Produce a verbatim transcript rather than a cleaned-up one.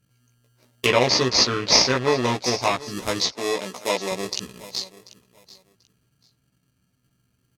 It also serves several local hockey high school and club level teams.